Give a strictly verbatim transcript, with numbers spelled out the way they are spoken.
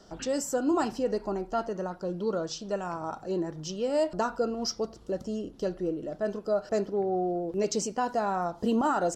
Să nu mai fie deconectate de la căldură și de la energie dacă nu își pot plăti cheltuielile. Pentru că pentru necesitatea primară